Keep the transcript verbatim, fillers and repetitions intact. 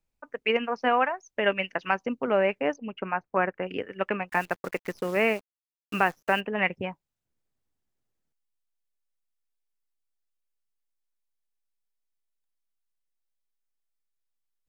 te piden doce horas, pero mientras más tiempo lo dejes, mucho más fuerte. Y es lo que me encanta porque te sube bastante la energía.